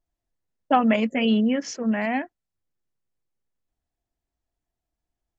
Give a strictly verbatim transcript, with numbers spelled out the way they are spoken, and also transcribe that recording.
Também tem isso, né?